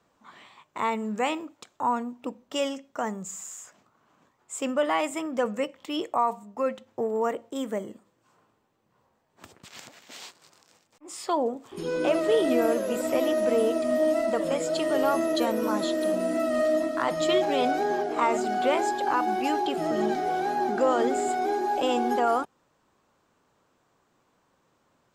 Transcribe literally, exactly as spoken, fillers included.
and went on to kill Kans, symbolizing the victory of good over evil. So, every year we celebrate the festival of Janmashtami. Our children has dressed up beautifully, girls in the